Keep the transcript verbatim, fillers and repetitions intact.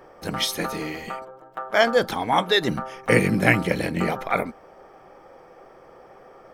istedi. Ben de tamam dedim. Elimden geleni yaparım.